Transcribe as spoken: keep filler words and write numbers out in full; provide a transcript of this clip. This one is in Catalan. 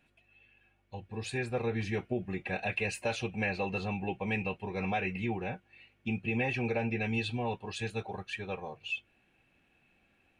El procés de revisió pública a què està sotmès el desenvolupament del programari lliure imprimeix un gran dinamisme al procés de correcció d'errors.